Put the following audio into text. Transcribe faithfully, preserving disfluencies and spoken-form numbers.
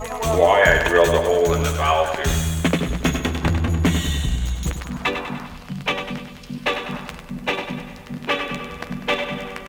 why I drilled a hole in the valve here.